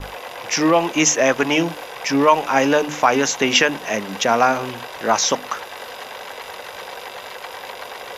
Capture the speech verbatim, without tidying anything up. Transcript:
Jurong East Avenue, Jurong Island Fire Station and Jalan Rasok.